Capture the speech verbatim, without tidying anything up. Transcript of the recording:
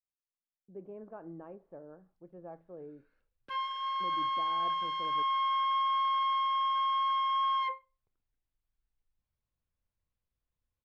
the game's gotten nicer, which is actually maybe bad for sort of a